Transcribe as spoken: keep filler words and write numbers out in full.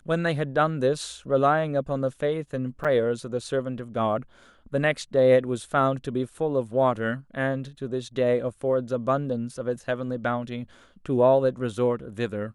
When they had done this, relying upon the faith and prayers of the servant of God, the next day it was found to be full of water, and to this day affords abundance of its heavenly bounty to all that resort thither.